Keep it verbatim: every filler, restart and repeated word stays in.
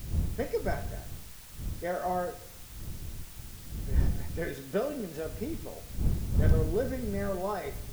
Think about that. There are, there's billions of people that are living their life